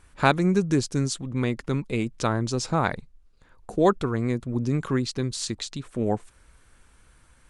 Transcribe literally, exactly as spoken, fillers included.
Having the distance would make them eight times as high. Quartering it would increase them sixty-four.